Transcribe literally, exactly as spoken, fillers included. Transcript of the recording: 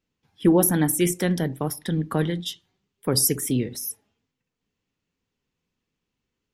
He was an assistant at Boston College for six years.